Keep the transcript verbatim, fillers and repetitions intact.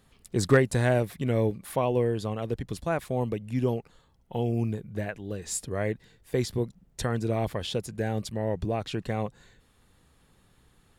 it's great to have, you know, followers on other people's platform, but you don't own that list, right? Facebook turns it off or shuts it down tomorrow, or blocks your account.